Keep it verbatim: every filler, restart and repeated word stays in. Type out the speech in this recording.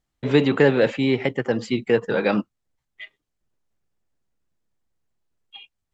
فيديو كده بيبقى فيه حتة تمثيل كده، تبقى جامدة.